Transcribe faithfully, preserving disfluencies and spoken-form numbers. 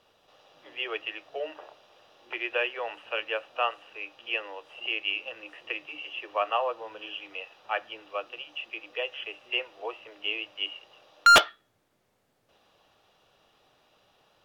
Viva Telecom. Передаем с радиостанции Kenwood серии эн икс три тысячи в аналоговом режиме один, два, три, четыре, пять, шесть, семь, восемь, девять, десять.